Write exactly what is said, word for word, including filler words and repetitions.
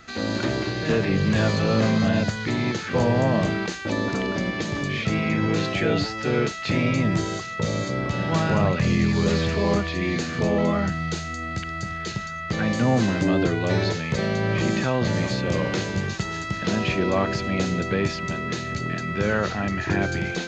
that he'd never met before. She was just thirteen, while he was forty-four. I know my mother loves me, she tells me so, and then she locks me in the basement, and there I'm happy.